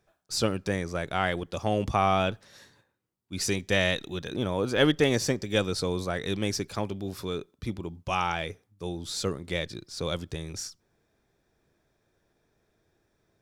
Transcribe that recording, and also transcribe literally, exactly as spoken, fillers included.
certain things. Like, all right, with the HomePod, we sync that with, you know, it's, everything is synced together. So it's like, it makes it comfortable for people to buy those certain gadgets. So everything's